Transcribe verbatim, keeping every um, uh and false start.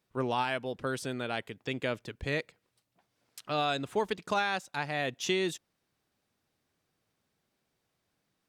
reliable person that I could think of to pick. Uh, in the four fifty class, I had Chiz.